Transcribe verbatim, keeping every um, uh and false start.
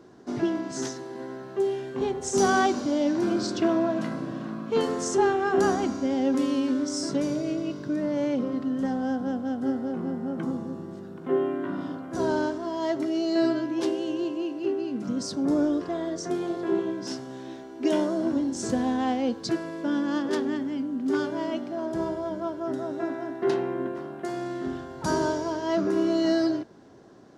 peace. Inside there is joy. Inside there is sacred love. I will leave this world as it is, go inside to find my God. I will